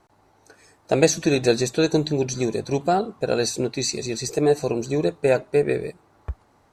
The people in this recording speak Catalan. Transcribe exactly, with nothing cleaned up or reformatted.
També s'utilitza el gestor de continguts lliure Drupal per a les notícies i el sistema de fòrums lliure P H P B B.